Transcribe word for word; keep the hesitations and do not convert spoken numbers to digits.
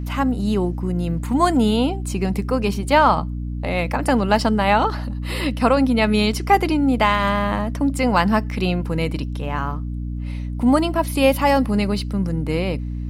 삼이오구 님 부모님 지금 듣고 계시죠? 네, 깜짝 놀라셨나요? 결혼기념일 축하드립니다. 통증 완화 크림 보내드릴게요. 굿모닝 팝스에 사연 보내고 싶은 분들